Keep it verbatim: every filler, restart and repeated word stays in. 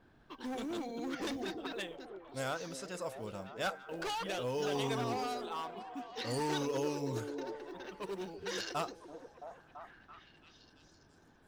Uh, ja, ihr müsst das jetzt aufgeholt haben. Ja. Oh, oh, oh. oh. Ah.